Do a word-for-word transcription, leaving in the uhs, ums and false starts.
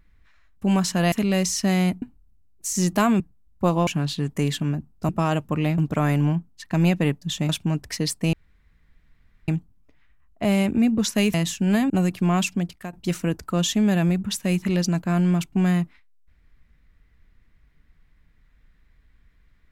που μας αρέσει. Ε, συζητάμε, που εγώ να συζητήσω με τον πάρα πολύ τον πρώην μου, σε καμία περίπτωση. Ας πούμε ότι ξέρεις τι, ε, μήπως θα ήθελες να δοκιμάσουμε και κάτι διαφορετικό σήμερα, μήπως θα ήθελες να κάνουμε, ας πούμε,